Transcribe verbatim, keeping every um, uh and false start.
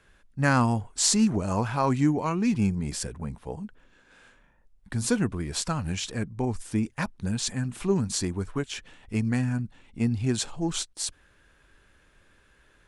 "Now, see well how you are leading me," said Wingfold, considerably astonished at both the aptness and fluency with which a man in his host's